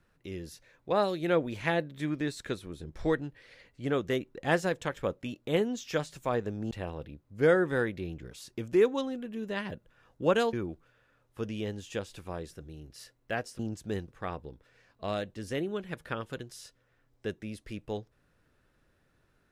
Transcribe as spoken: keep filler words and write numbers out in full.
is, well, you know, we had to do this because it was important. You know, they, as I've talked about, the ends justify the means mentality. Very, very dangerous. If they're willing to do that, what else do for the ends justifies the means? That's the means men problem. Uh, does anyone have confidence that these people